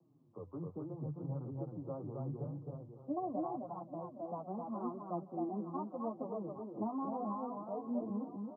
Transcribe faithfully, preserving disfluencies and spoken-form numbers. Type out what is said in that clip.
For free shipping and three hundred fifty dollars return. Many of us have made stubborn pounds that seem impossible to lose, no matter how great you eat.